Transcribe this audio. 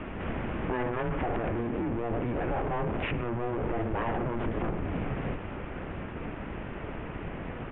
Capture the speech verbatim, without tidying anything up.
My unfortunately it will be a lot more achievable than I have